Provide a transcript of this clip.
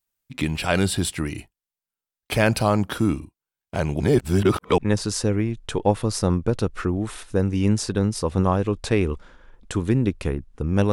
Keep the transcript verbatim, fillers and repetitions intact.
in China's history. Canton coup and necessary to offer some better proof than the incidents of an idle tale to vindicate the melancholy